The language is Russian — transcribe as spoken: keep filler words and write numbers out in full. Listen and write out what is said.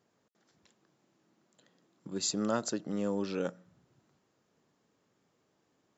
восемнадцать мне уже